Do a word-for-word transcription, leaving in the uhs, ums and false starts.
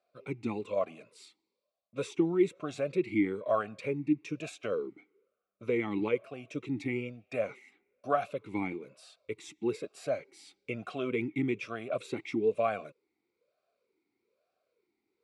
Adult audience. The stories presented here are intended to disturb. They are likely to contain death, graphic violence, explicit sex, including imagery of sexual violence.